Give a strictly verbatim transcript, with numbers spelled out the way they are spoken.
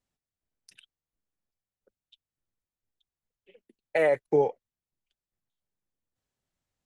Ecco,